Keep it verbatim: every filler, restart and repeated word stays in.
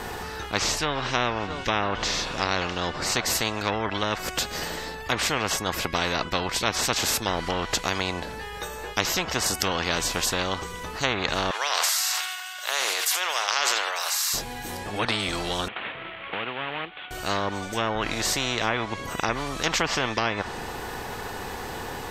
I still have about, I don't know, sixteen gold left. I'm sure that's enough to buy that boat. That's such a small boat. I mean, I think this is the one he has for sale. Hey, uh, Ross. Hey, it's been a while, hasn't it, Ross? What do you want? What do I want? Um, well, you see, I, I'm interested in buying a